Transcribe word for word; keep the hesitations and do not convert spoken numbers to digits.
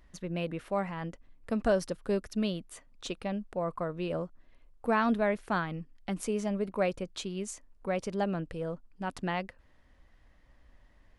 be made beforehand, composed of cooked meat, chicken, pork or veal, ground very fine and seasoned with grated cheese, grated lemon peel, nutmeg,